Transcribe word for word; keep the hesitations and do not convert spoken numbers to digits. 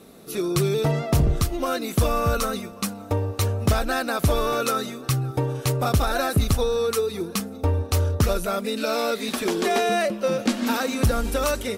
You will. Money fall on you, banana fall on you, paparazzi follow you, cause I'm in love with you. Hey, uh, are you done talking?